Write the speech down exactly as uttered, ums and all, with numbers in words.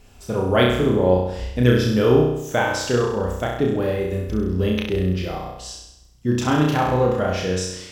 that are right for the role, and there's no faster or effective way than through LinkedIn Jobs. Your time and capital are precious,